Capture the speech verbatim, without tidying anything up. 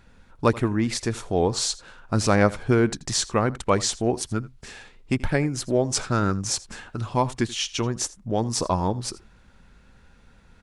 Like a restiff horse, as I have heard described by sportsmen, he pains one's hands, and half disjoints one's arms,